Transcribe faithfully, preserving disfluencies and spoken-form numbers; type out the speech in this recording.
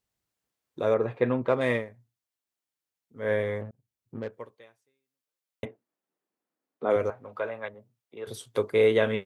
La verdad es que nunca me me me porté así, la verdad, nunca la engañé. Y resultó que ella a mí